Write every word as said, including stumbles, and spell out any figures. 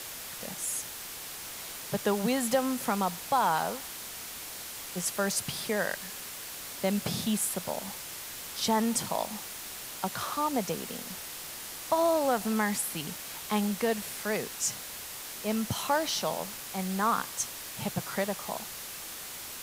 practice. But the wisdom from above is first pure, then peaceable, gentle, accommodating, full of mercy and good fruit, impartial and not hypocritical.